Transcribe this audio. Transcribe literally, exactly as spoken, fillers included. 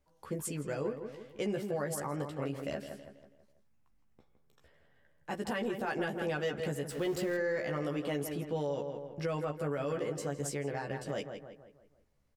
Quincy wrote in the forest on the twenty-fifth. At the time, he thought nothing of it because it's winter, and on the weekends, people drove up the road into like the Sierra Nevada to like